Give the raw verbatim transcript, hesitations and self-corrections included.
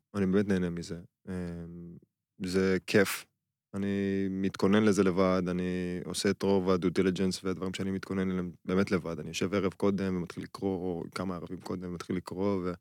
אני באמת נהנה מזה. זה כיף. אני מתכונן לזה לבד, אני עושה את רוב הדו דיליג'נס והדברים שאני מתכונן אליהם באמת לבד. אני יושב ערב קודם ומתחיל לקרוא, או כמה ערבים קודם ומתחיל לקרוא, ו...